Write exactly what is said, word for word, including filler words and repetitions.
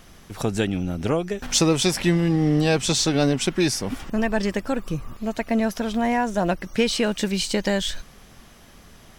wchodzeniu na drogę. Przede wszystkim nieprzestrzeganie przepisów. No najbardziej te korki. No taka nieostrożna jazda. No piesi oczywiście też.